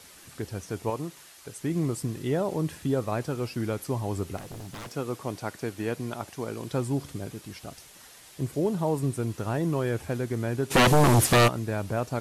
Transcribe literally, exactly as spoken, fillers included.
getestet worden. Deswegen müssen er und vier weitere Schüler zu Hause bleiben. Weitere Kontakte werden aktuell untersucht, meldet die Stadt. In Frohnhausen sind drei neue Fälle gemeldet worden, und zwar an der Bertha